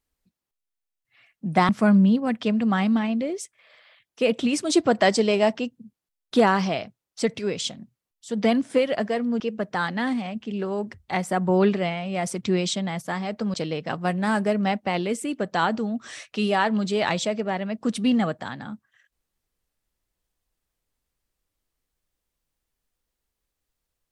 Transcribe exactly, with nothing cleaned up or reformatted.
That for me, what came to my mind is कि at least मुझे पता चलेगा कि क्या है situation. So then फिर अगर मुझे बताना है कि लोग ऐसा बोल रहे हैं या situation ऐसा है तो मुझे चलेगा. वरना अगर मैं पहले से ही बता दूं कि यार मुझे आयशा के बारे में कुछ भी ना बताना,